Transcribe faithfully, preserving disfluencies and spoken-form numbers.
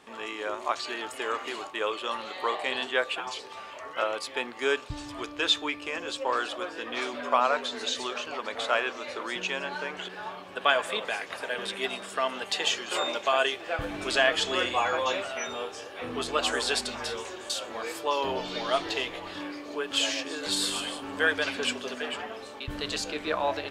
The uh, oxidative therapy with the ozone and the Procaine injections. Uh, it's been good with this weekend as far as with the new products and the solutions. I'm excited with the regen and things. The biofeedback that I was getting from the tissues from the body was actually was less resistant, more flow, more uptake, which is very beneficial to the patient. They just give you all the